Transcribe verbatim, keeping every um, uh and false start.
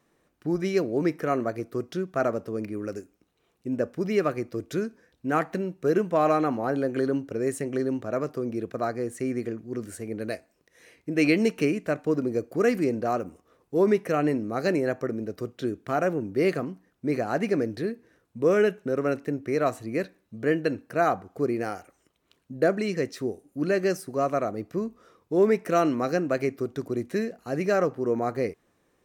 புதிய ஒமிக்ரான் வகை தொற்று பரவ துவங்கியுள்ளது. இந்த புதிய வகை தொற்று நாட்டின் பெரும்பாலான மாநிலங்களிலும் பிரதேசங்களிலும் பரவ துவங்கியிருப்பதாக செய்திகள் உறுதி செய்கின்றன. இந்த எண்ணிக்கை தற்போது மிக குறைவு என்றாலும் ஓமிக்ரானின் மகன் எனப்படும் இந்த தொற்று பரவும் வேகம் மிக அதிகம் என்று பேர்னட் நிறுவனத்தின் பேராசிரியர் பிரெண்டன் கிராப் கூறினார். டபிள்யூ ஹெச் ஓ உலக சுகாதார அமைப்பு ஓமிக்ரான் மகன் வகை தொற்று குறித்து அதிகாரப்பூர்வமாக